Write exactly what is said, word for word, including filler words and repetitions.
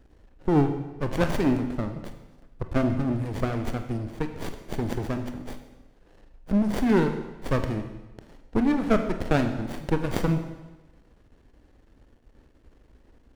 who, addressing the current, upon whom his vows have been fixed since his entrance, "And monsieur," said he, "will you have the kindness to give us some